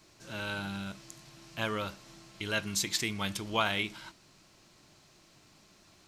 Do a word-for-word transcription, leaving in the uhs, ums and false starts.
uh, error eleven sixteen went away.